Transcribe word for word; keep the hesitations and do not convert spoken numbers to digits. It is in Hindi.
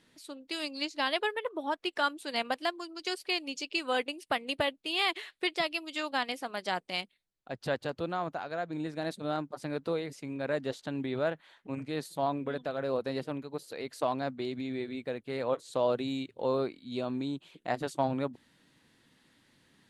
सुनती हूँ इंग्लिश गाने, पर मैंने बहुत ही कम सुने हैं। मतलब मुझ- मुझे उसके नीचे की वर्डिंग्स पढ़नी पड़ती हैं, फिर जाके मुझे वो गाने समझ आते हैं। अच्छा अच्छा, तो ना मतलब अगर आप इंग्लिश गाने सुनना पसंद है तो एक सिंगर है जस्टिन बीवर। उनके सॉन्ग बड़े हम्म। तगड़े होते हैं। जैसे उनके कुछ एक सॉन्ग है बेबी बेबी करके, और सॉरी और यमी, ऐसे सॉन्ग